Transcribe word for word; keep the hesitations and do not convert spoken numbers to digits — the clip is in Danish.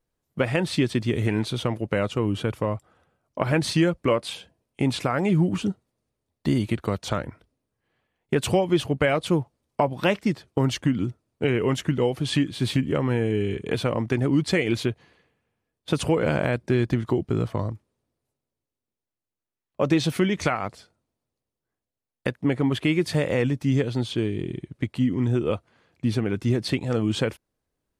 hvad han siger til de her hændelser, som Roberto er udsat for. Og han siger blot, en slange i huset, det er ikke et godt tegn. Jeg tror, hvis Roberto oprigtigt undskyldte, øh, undskyldte over for Cecilia om, øh, altså om den her udtalelse, så tror jeg, at øh, det vil gå bedre for ham. Og det er selvfølgelig klart, at man kan måske ikke tage alle de her sådan, øh, begivenheder, ligesom, eller de her ting, han er udsat for.